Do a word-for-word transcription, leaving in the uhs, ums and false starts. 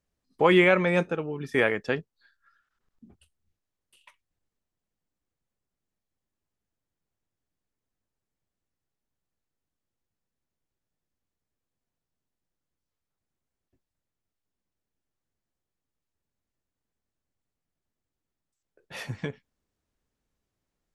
Puedo llegar mediante la publicidad, ¿cachai?